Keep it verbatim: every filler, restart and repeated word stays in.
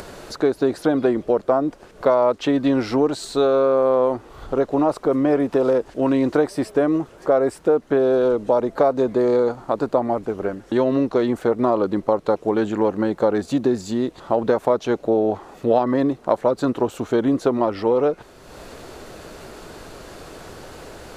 Cred că este extrem de important ca cei din jur să recunoască meritele unui întreg sistem care stă pe baricade de atâta mare de vreme. E o muncă infernală din partea colegilor mei care zi de zi au de-a face cu oameni aflați într-o suferință majoră.